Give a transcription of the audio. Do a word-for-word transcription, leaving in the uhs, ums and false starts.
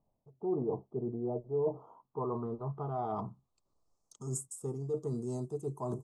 estudios, que diría yo, por lo menos para ser independiente, que con